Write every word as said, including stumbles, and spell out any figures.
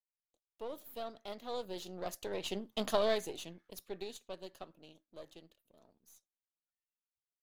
Both film and television restoration and colorization is produced by the company Legend Films.